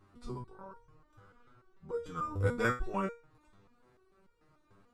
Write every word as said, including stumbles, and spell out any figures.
to the park. But, you know, at that point,